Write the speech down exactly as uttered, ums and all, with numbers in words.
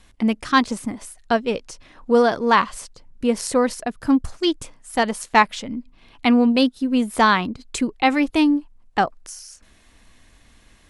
and the consciousness of it will at last be a source of complete satisfaction and will make you resigned to everything else.